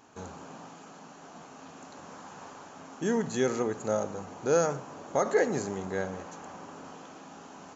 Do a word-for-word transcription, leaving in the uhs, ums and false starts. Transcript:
и удерживать надо, да, пока не замигает.